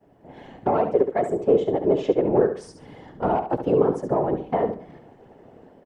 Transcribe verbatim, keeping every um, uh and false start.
Now, I did a presentation at Michigan Works uh, a few months ago and had